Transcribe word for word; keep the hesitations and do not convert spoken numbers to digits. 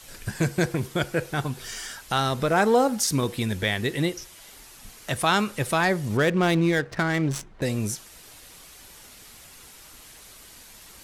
but, um, uh, but I loved Smokey and the Bandit, and it. If I'm if I've read my New York Times things